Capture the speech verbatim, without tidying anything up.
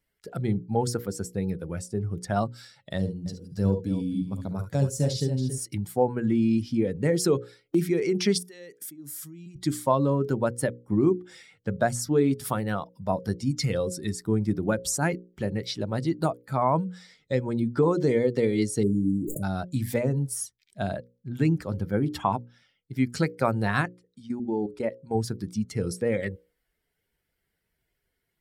I mean, most of us are staying at the Westin Hotel, and there'll be makan-makan sessions informally here and there. So if you're interested, feel free to follow the WhatsApp group. The best way to find out about the details is going to the website, planet sheila majid dot com. And when you go there, there is a uh, events uh, link on the very top. If you click on that, you will get most of the details there. And